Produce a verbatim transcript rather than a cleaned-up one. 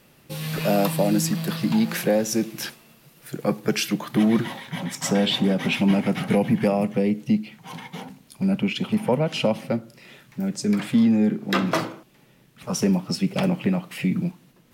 Äh, Fahnenseite ein bisschen eingefräset für etwa die Struktur. Und du siehst hier eben schon mega die grobe Bearbeitung. Und dann tust du ein bisschen vorwärts arbeiten. Dann wird es immer feiner und also ich mache es wie gerne noch ein bisschen nach Gefühl.